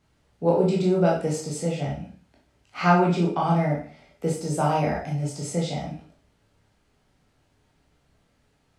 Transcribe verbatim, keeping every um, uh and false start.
What would you do about this decision? How would you honor this desire and this decision?